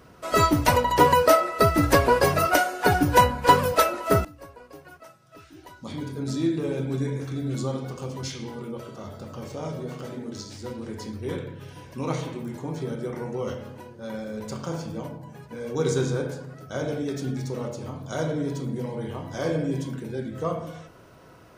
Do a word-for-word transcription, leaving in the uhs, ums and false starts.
محمد تمزيل، المدير الاقليمي وزاره الثقافه والشباب والرياضه قطاع الثقافه باقاليم ورزازات ورتنغير. نرحب بكم في هذه الربوع الثقافيه. ورزازات عالميه بتراثها، عالميه بنورها، عالميه كذلك